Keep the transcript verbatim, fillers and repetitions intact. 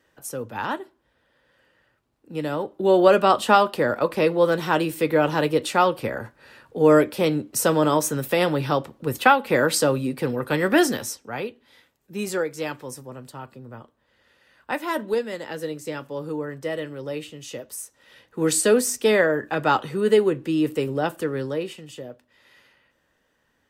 That's so bad. You know, well, what about childcare? Okay, well, then how do you figure out how to get childcare? Or can someone else in the family help with childcare so you can work on your business, right? These are examples of what I'm talking about. I've had women, as an example, who were in dead-end relationships, who were so scared about who they would be if they left the relationship,